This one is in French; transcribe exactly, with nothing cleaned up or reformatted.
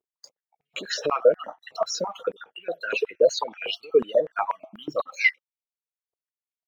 Cuxhaven est un centre de pilotage et d'assemblage d'éoliennes avant la mise en offshore.